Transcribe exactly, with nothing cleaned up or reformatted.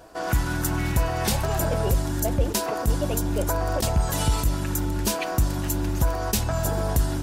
Let's see. Let's see.